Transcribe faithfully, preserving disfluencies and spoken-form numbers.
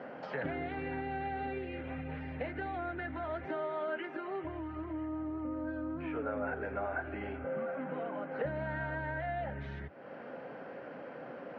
شدم اهل نااهلی